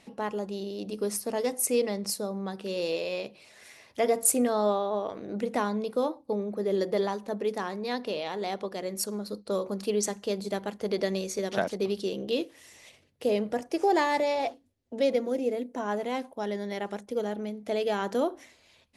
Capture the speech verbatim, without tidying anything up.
Parla di, di questo ragazzino, insomma, che ragazzino britannico, comunque del- dell'Alta Britannia, che all'epoca era insomma sotto continui saccheggi da parte dei danesi, da parte dei certo. vichinghi, che in particolare vede morire il padre, al quale non era particolarmente legato,